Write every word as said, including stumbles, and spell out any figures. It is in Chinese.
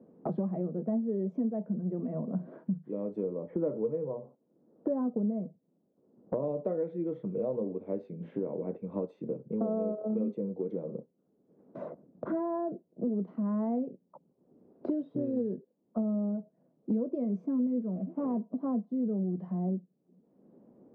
小时候还有的，但是现在可能就没有了。了解了，是在国内吗？对啊，国内。啊，大概是一个什么样的舞台形式啊？我还挺好奇的，因为我没有、呃、没有见过这样的。它舞台就是、嗯、呃，有点像那种话话剧的舞台。